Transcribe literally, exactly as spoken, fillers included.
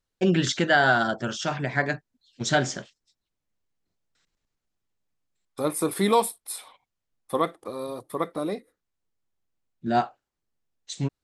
انجلش كده، ترشح لي حاجة. مسلسل. مسلسل فيه لوست. اتفرجت آه، اتفرجت عليه. لا. اسمه